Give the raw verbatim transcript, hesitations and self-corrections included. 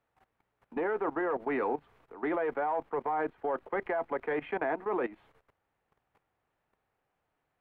Near the rear wheels, the relay valve provides for quick application and release